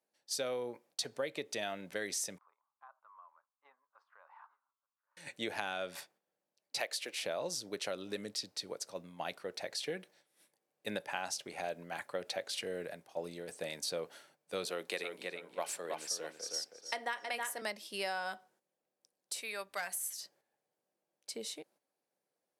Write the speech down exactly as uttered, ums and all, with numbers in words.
So to break it down very simply, at the moment in Australia, you have textured shells, which are limited to what's called micro-textured. In the past, we had macro-textured and polyurethane. So those are getting, so getting rougher, rougher in the surface. surface. And that and makes that them adhere to your breast tissue?